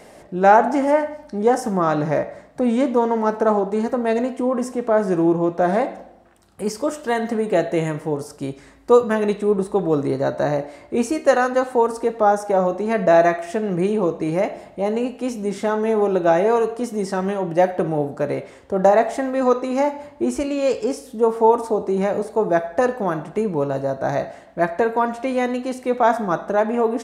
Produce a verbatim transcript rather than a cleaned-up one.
Large है या small है, तो ये दोनों मात्रा होती है, तो मैग्नीट्यूड इसके पास ज़रूर होता है। इसको स्ट्रेंथ भी कहते हैं फोर्स की, तो मैग्नीट्यूड उसको बोल दिया जाता है। इसी तरह जब फोर्स के पास क्या होती है, डायरेक्शन भी होती है, यानी कि किस दिशा में वो लगाए और किस दिशा में ऑब्जेक्ट मूव करे, तो डायरेक्शन भी होती है। इसीलिए इस जो फोर्स होती है उसको वेक्टर क्वांटिटी बोला जाता है। वेक्टर क्वांटिटी यानी कि इसके पास मात्रा भी होगी